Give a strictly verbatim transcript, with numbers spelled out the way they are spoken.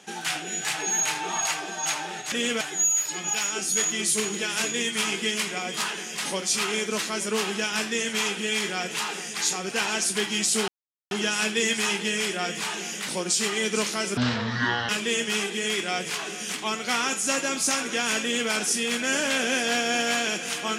دست بگی سوی علی میگیرد خورشید رو خز روی علی میگیرد شب دست بگی سوی علی میگیرد خورشید رو خز علی میگیرد آنقدر زدم سنگ علی بر سینه